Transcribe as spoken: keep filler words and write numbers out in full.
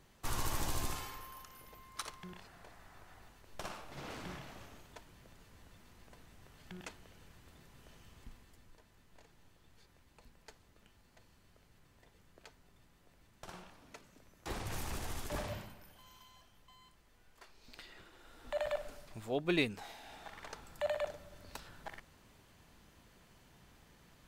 Во, блин.